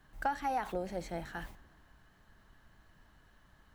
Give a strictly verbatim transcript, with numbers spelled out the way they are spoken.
ก็แค่อยากรู้เฉยๆค่ะ